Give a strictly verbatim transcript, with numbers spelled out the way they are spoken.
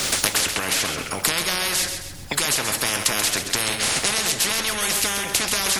expression. Okay, guys? You guys have a fantastic day. It is January third, two thousand